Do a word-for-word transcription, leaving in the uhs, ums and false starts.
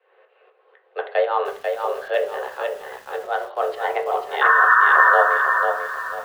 มันก็ย่อมมันก็ย่อมขึ้นนะครับมันว่าทุกคนใช้กันหมดเนี่ยโลกนี้โลกนี้